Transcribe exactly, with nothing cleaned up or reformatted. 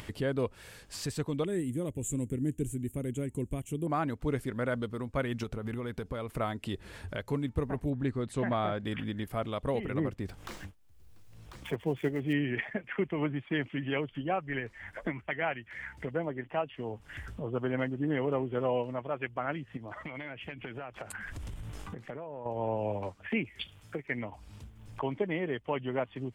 Chiedo se secondo lei i Viola possono permettersi di fare già il colpaccio domani, oppure firmerebbe per un pareggio, tra virgolette, poi al Franchi, eh, con il proprio pubblico, insomma, di, di, di farla propria sì, la partita. Se fosse così, tutto così semplice e auspicabile, magari. Il problema è che il calcio, lo sapete meglio di me, ora userò una frase banalissima, non è una scienza esatta, però sì, perché no? Contenere e poi giocarsi tutti